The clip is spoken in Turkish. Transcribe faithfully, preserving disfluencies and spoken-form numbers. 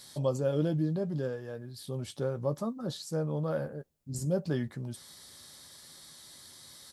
Ama yani öyle birine bile yani sonuçta vatandaş sen ona e, hizmetle yükümlüsün.